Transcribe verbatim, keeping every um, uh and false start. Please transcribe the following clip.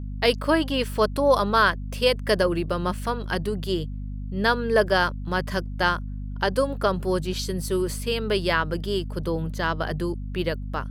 ꯑꯩꯈꯣꯏꯒꯤ ꯐꯣꯇꯣ ꯑꯃ ꯊꯦꯠꯀꯗꯧꯔꯤꯕ ꯃꯐꯝ ꯑꯗꯨꯒꯤ ꯅꯝꯂꯒ ꯃꯊꯛꯇ ꯑꯗꯨꯝ ꯀꯝꯄꯣꯖꯤꯁꯟꯁꯨ ꯁꯦꯝꯕ ꯌꯥꯕꯒꯤ ꯈꯨꯗꯣꯡꯆꯥꯕ ꯑꯗꯨ ꯄꯤꯔꯛꯄ꯫